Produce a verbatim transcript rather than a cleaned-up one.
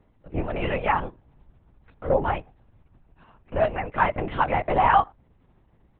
พี่คนนี้หรือยังรู้ไหมเรื่องนั้นกลายเป็นข่าวใหญ่ไปแล้ว